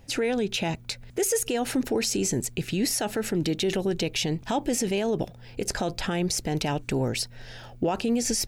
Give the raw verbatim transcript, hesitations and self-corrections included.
It's rarely checked. This is Gail from Four Seasons. If you suffer from digital addiction, help is available. It's called Time Spent Outdoors. Walking is a